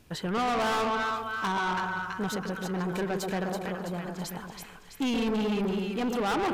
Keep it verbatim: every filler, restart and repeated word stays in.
versió nova, uh, no sé exactament en què el vaig perdre, però ja, ja està. I, i em trobava molt